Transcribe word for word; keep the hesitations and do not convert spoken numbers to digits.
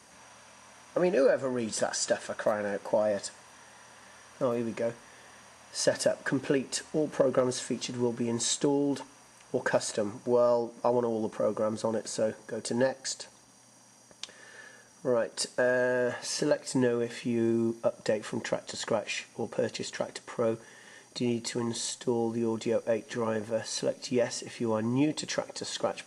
I mean, whoever reads that stuff for crying out quiet? Oh, here we go. Setup complete. All programs featured will be installed or custom. Well, I want all the programs on it, so go to next. Right, uh, select no if you update from Traktor Scratch or purchase Traktor Pro. Do you need to install the Audio eight driver? Select yes if you are new to Traktor Scratch